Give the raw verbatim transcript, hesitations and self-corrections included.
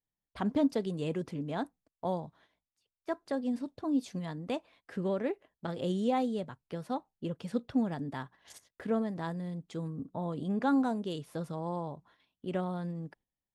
단편적인 예로 들면, 어, 직접적인 소통이 중요한데, 그거를 막 에이아이에 맡겨서 이렇게 소통을 한다. 그러면 나는 좀, 어, 인간관계에 있어서 이런